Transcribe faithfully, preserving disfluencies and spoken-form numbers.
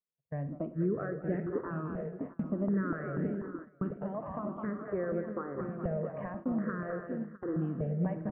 that you are decked out to the nines with all podcast gear required. So Kathleen has an amazing microphone.